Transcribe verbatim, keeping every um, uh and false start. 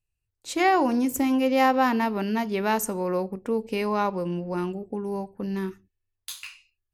Kyewuunyisa engeri abaana bonna gye baasobola okutuuka ewaabwe mu bwangu ku Lwokuna.